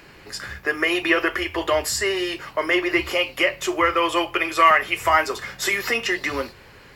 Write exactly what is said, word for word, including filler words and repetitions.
that maybe other people don't see, or maybe they can't get to where those openings are, and he finds those. So you think you're doing